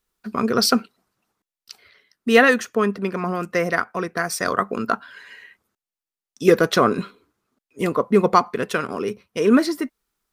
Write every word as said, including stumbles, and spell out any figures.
vankilassa. Vielä yksi pointti, minkä mä haluan tehdä, oli tämä seurakunta, jota John, jonka, jonka pappina John oli. Ja ilmeisesti